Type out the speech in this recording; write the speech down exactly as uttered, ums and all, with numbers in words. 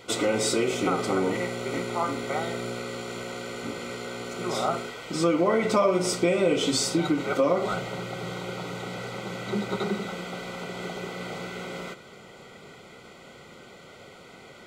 Gas station told him. He's like, why are you talking Spanish, you stupid fuck?